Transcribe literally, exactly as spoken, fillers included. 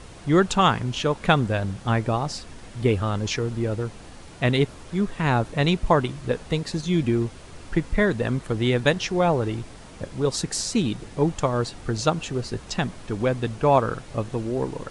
"Your time shall come then, Aigos," Gahan assured the other, "and if you have any party that thinks as you do, prepare them for the eventuality that will succeed Otar's presumptuous attempt to wed the daughter of the warlord."